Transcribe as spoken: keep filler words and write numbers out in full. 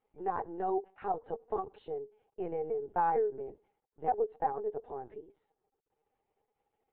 not know how to function in an environment that was founded upon peace.